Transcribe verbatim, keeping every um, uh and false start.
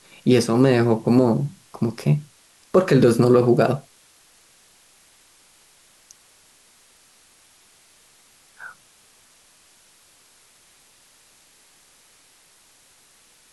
Y eso me dejó como, ¿como qué? Porque el dos no lo he jugado.